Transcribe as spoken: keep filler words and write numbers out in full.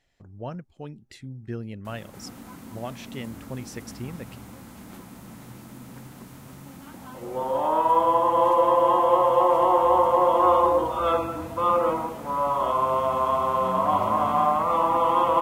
one point two billion miles. Launched in twenty sixteen, the